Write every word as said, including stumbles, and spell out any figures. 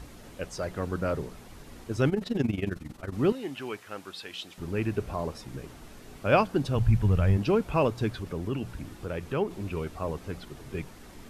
at psych armor dot org. As I mentioned in the interview, I really enjoy conversations related to policymaking. I often tell people that I enjoy politics with a little p, but I don't enjoy politics with a big P.